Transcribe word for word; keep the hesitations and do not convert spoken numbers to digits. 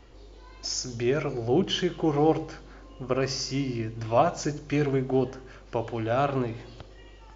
Сбер, лучший курорт в России двадцать первый год, популярный.